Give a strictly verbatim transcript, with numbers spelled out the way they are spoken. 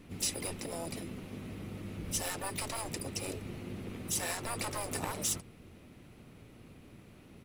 Så gott i magen. Så här brukar det inte gå till. Så här brukar det inte alls.